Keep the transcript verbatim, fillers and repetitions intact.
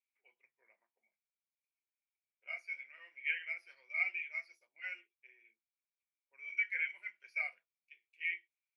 otros programas como este. Gracias de nuevo, Miguel, gracias, Odali, gracias, Samuel. Eh, ¿Por dónde queremos empezar? ¿Qué, qué,